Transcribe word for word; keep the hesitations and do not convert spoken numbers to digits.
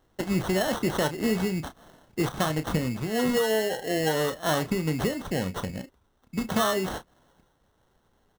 You should ask yourself, isn't this climate change real, or are humans influencing it? Because